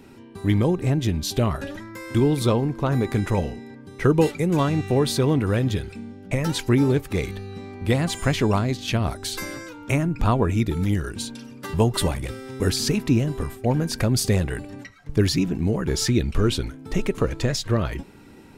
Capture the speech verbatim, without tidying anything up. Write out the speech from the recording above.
remote engine start, dual zone climate control, turbo inline four-cylinder engine, hands-free liftgate, gas pressurized shocks, and power heated mirrors. Volkswagen, where safety and performance come standard. There's even more to see in person. Take it for a test drive.